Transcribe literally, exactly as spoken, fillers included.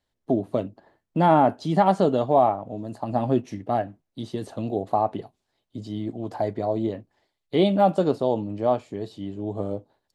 部分。那吉他社的话，我们常常会举办一些成果发表以及舞台表演。诶，那这个时候我们就要学习如何